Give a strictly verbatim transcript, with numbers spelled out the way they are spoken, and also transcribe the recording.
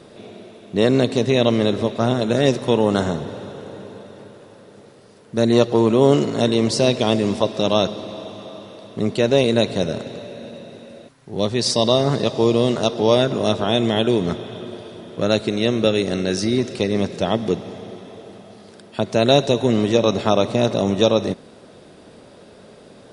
لأن كثيرا من الفقهاء لا يذكرونها، بل يقولون الإمساك عن المفطرات من كذا إلى كذا. وفي الصلاة يقولون أقوال وأفعال معلومة، ولكن ينبغي أن نزيد كلمة تعبد حتى لا تكون مجرد حركات أو مجرد